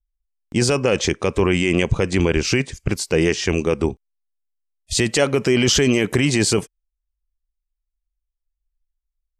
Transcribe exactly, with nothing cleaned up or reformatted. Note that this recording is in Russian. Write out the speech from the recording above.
и задачи, которые ей необходимо решить в предстоящем году. Все тяготы и лишения кризисов